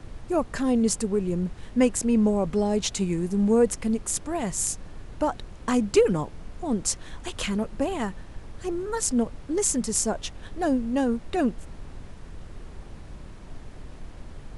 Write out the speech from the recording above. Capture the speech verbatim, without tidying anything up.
Your kindness to William makes me more obliged to you than words can express. But I do not want, I cannot bear. I must not listen to such. No, no, don't